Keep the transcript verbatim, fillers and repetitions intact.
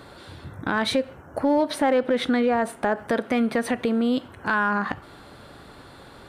असे खूप सारे प्रश्न जे असतात तर त्यांच्यासाठी मी